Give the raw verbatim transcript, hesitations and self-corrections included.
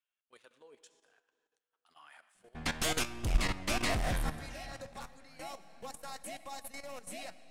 We had loitered there, and I had fallen.